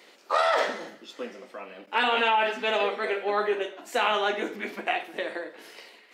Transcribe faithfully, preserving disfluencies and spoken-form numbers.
Your spleen's in the front end. I don't know, I just bent over a freaking organ that sounded like it would be back there.